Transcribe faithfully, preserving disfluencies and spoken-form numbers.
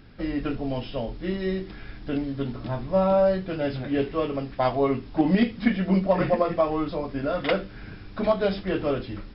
Et tu commences à chanter, tu as travail, tu inspires-toi de paroles comiques, tu peux prendre pas mal de paroles santé là, bref. Comment tu inspires-toi là-dessus?